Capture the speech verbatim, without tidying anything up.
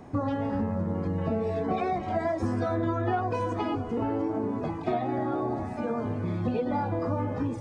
Le feste sono lo scritto, è un fiore e la conquista.